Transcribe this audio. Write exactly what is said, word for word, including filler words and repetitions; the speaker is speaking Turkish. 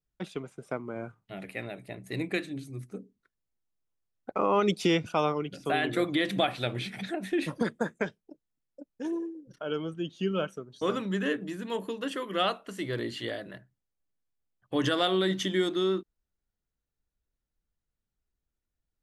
Başlamışsın sen bayağı. Erken erken. Senin kaçıncı sınıftı? on iki falan, on iki sonu Sen gibi. çok geç başlamışsın kardeşim. Aramızda iki yıl var sonuçta. Oğlum bir de bizim okulda çok rahattı sigara işi yani. Hocalarla içiliyordu.